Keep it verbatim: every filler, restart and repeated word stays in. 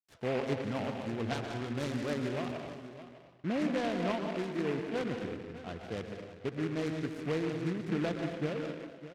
For if not, you will have to remain where you are. May there not be the alternative, I said, that we may persuade you to let us go?